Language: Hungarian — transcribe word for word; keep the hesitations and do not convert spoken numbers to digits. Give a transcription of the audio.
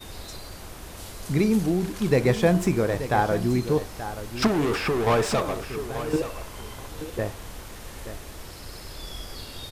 Greenwood idegesen cigarettára gyújtott. Súlyos sóhaj szakadt.